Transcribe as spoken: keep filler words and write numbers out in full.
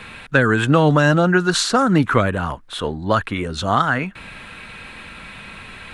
"There is no man under the sun," he cried out, "so lucky as I."